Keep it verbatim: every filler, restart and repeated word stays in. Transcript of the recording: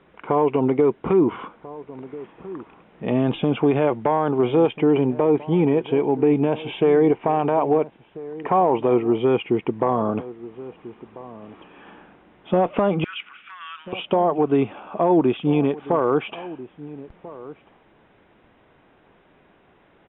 caused them to go poof. And since we have burned resistors in both units, it will be necessary to find out what caused those resistors to burn. So I think just for fun, we'll start with the oldest unit first.